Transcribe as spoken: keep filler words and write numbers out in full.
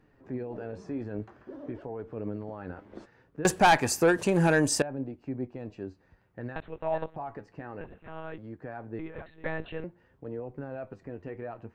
field in a season before we put them in the lineup. This pack is one thousand three hundred seventy cubic inches, and that's with all the pockets counted. Uh, you have the expansion. When you open that up, it's going to take it out to